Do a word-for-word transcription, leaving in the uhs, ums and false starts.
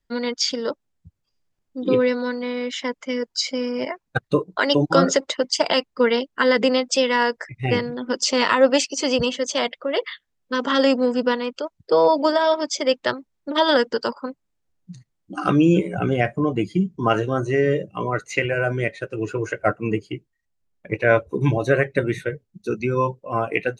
ডোরেমনের ছিল। এ- ডোরেমনের সাথে হচ্ছে তো অনেক তোমার, কনসেপ্ট হচ্ছে এক করে আলাদিনের চেরাগ, হ্যাঁ, দেন হচ্ছে আরো বেশ কিছু জিনিস হচ্ছে অ্যাড করে বা ভালোই মুভি বানাইতো, তো ওগুলা হচ্ছে দেখতাম, ভালো লাগতো তখন। আমি আমি এখনো দেখি মাঝে মাঝে। আমার ছেলে আর আমি একসাথে বসে বসে কার্টুন দেখি। এটা খুব মজার একটা বিষয়। যদিও আহ, এটা